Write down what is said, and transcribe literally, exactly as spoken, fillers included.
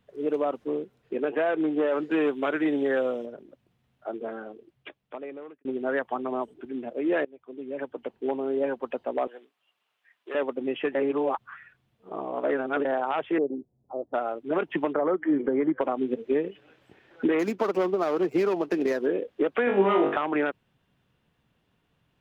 எதிர்பார்ப்பு என்னக்கா நீங்க வந்து மறுபடியும் நீங்க அந்த பழைய லெவலுக்கு நீங்க நிறைய பண்ணணும் அப்படின்னு நிறைய எனக்கு வந்து ஏகப்பட்ட போனு ஏகப்பட்ட தபால்கள் ஏகப்பட்ட மெசேஜ் ஆயிடுவா. அதனால ஆசையை நிவர்த்தி பண்ற அளவுக்கு இந்த எலி படம் அமைஞ்சிருக்கு. இந்த எலி படத்துல வந்து நான் ஒரு ஹீரோ மட்டும் கிடையாது, எப்பயும் காமெடியா